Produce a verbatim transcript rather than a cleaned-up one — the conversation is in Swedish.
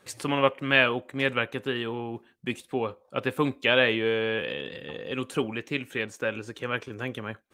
som man har varit med och medverkat i och byggt på, att det funkar är ju en otrolig tillfredsställelse, kan jag verkligen tänka mig.